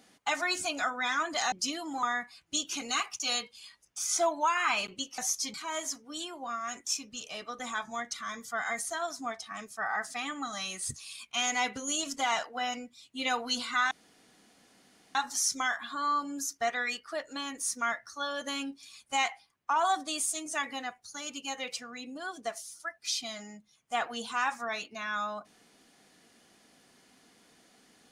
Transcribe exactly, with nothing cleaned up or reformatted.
everything around us, do more, be connected. So why? Because, because we want to be able to have more time for ourselves, more time for our families. And I believe that when, you know, we have have smart homes, better equipment, smart clothing, that all of these things are going to play together to remove the friction that we have right now